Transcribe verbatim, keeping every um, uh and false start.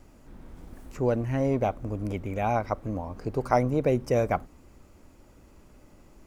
ชวนให้แบบหงุดหงิดอีกแล้วครับคุณหมอคือทุกครั้งที่ไปเจอกับ